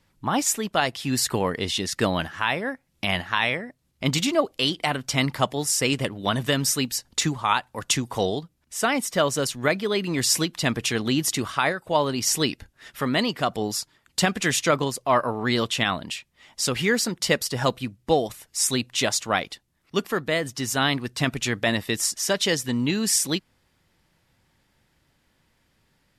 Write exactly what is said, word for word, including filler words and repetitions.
My Sleep I Q score is just going higher and higher. And did you know eight out of ten couples say that one of them sleeps too hot or too cold? Science tells us regulating your sleep temperature leads to higher quality sleep. For many couples, temperature struggles are a real challenge. So here are some tips to help you both sleep just right. Look for beds designed with temperature benefits, such as the new Sleep